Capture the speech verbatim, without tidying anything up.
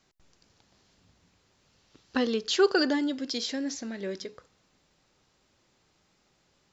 полечу когда нибудь еще на самолетик